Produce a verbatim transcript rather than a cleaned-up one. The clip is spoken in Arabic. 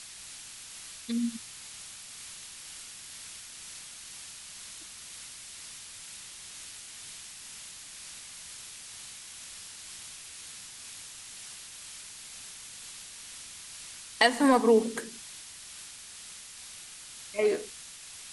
إمم. ألف مبروك. أيوه.